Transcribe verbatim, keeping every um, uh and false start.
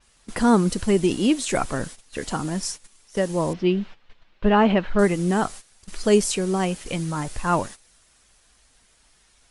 "Come to play the eavesdropper, Sir Thomas," said Wolsey, "but I have heard enough to place your life in my power."